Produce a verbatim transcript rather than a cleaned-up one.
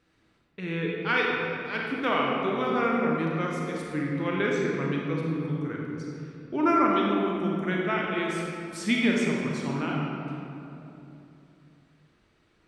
Eh, hay, aquí te va, te voy a dar herramientas espirituales y herramientas muy concretas. Una herramienta muy concreta es sigue a esa persona,